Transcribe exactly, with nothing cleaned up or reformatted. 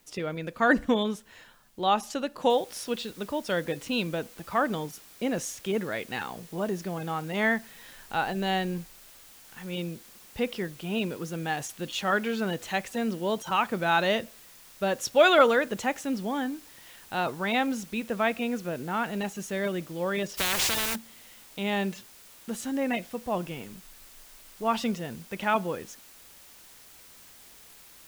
too. I mean, the Cardinals lost to the Colts, which is, the Colts are a good team, but the Cardinals in a skid right now. What is going on there? Uh, and then, I mean, pick your game. It was a mess. The Chargers and the Texans, we'll talk about it. But spoiler alert, the Texans won. Uh, Rams beat the Vikings, but not in necessarily glorious fashion. And the Sunday Night Football game. Washington, the Cowboys.